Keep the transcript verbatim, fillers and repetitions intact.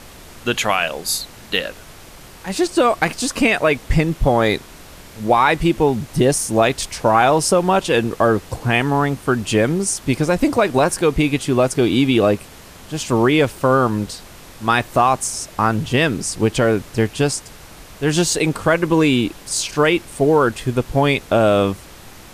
the trials did. I just don't. I just can't like pinpoint why people disliked Trials so much and are clamoring for gyms, because I think like Let's Go Pikachu, Let's Go Eevee like just reaffirmed my thoughts on gyms, which are they're just they're just incredibly straightforward to the point of